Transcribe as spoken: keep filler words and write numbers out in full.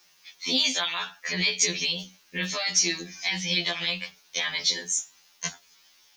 These are collectively referred to as hedonic damages.